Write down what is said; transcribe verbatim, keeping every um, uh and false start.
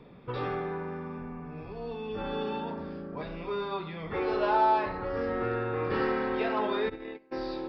Ooh, when will you realize yellow is